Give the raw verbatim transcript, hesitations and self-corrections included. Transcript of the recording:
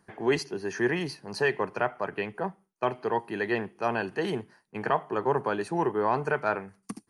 Võistluse žüriis on seekord räppar Genka, Tartu Rocki legend Tanel Tein ning Rapla korvpalli suurkuju Andre Pärn.